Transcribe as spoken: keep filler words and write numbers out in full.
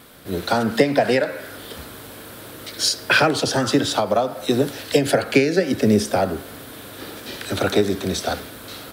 Quando tem cadeira, halos a ser sabrado, em fraqueza e tem estado. Em fraqueza e tem estado.